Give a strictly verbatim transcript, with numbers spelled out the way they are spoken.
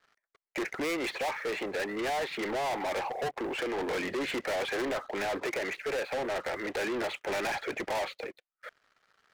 Türkmeenist rahvaesindaja Niazi Maamar-Oglu sõnul oli teisipäevase rünnaku näol tegemist veresaunaga, mida linnas pole nähtud juba aastaid.